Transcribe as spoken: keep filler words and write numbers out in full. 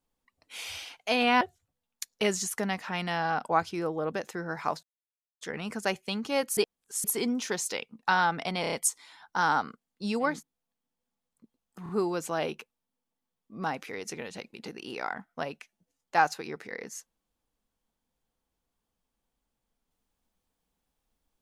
And is just going to kind of walk you a little bit through her house journey, because I think it's it's interesting. Um, and it's um, you were who was like, my periods are going to take me to the E R. Like, that's what your periods.